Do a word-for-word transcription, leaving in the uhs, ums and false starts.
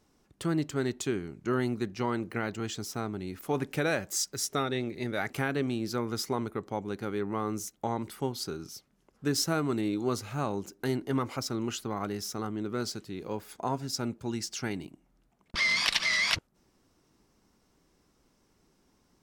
twenty twenty-two, during the joint graduation ceremony for the cadets studying in the academies of the Islamic Republic of Iran's armed forces. The ceremony was held in Imam Hassan al-Mujtaba alayhi salam University of Office and Police Training.